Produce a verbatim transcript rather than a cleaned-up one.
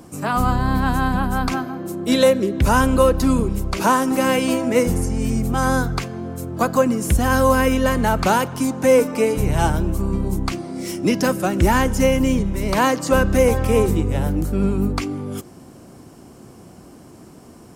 sawa. Ile mipango tulipanga imezima, kwako ni sawa ila nabaki peke yangu. Nitafanyaje nimeachwa peke yangu?